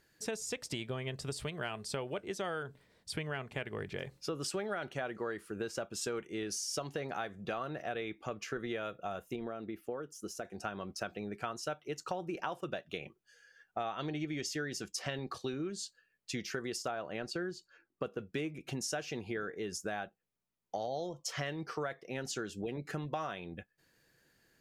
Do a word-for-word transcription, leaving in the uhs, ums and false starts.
It says sixty going into the swing round. So what is our swing round category, Jay? So the swing round category for this episode is something I've done at a pub trivia uh, theme run before. It's the second time I'm attempting the concept. It's called the alphabet game. Uh, I'm going to give you a series of ten clues to trivia style answers. But the big concession here is that all ten correct answers, when combined,